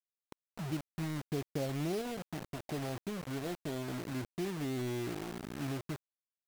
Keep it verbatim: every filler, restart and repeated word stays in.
depuis cette année, pour commencer, je dirais que le film est,